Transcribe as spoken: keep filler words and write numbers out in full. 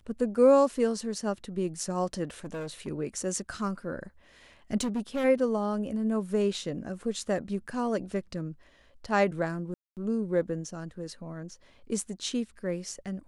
But the girl feels herself to be exalted for those few weeks as a conqueror, and to be carried along in an ovation of which that bucolic victim, tied round with blue ribbons onto his horns, is the chief grace and